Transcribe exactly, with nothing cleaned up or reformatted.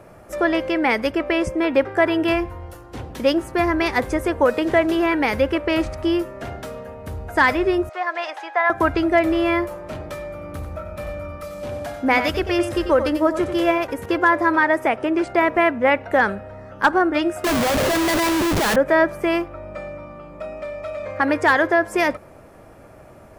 इसको लेके मैदे के पेस्ट में डिप करेंगे। रिंग्स पे हमें अच्छे से कोटिंग करनी है मैदे के पेस्ट की। सारी रिंग्स पे हमें इसी तरह कोटिंग करनी है। मैदे के पेस्ट की कोटिंग हो चुकी है। इसके बाद हमारा सेकंड स्टेप है ब्रेड क्रम्ब। अब हम रिंग्स में ब्रेड क्रम्ब लगाएंगे चारों तरफ से। हमें चारों तरफ से